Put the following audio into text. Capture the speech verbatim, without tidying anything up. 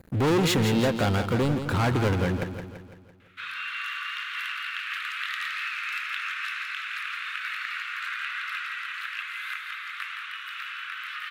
डोल शेणिल्ल्या कानाकडेन घाट गडगडटा.